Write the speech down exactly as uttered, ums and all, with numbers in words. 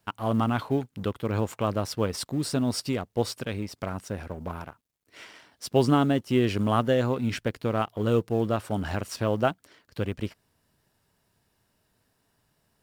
a almanachu, do ktorého vkladá svoje skúsenosti a postrehy z práce hrobára. Spoznáme tiež mladého inšpektora Leopolda von Herzfelda, ktorý prichádza